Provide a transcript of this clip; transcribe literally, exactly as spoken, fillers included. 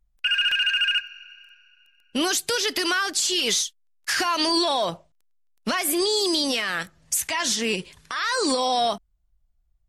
Ну что же ты молчишь, хамло? Возьми меня, скажи «Алло».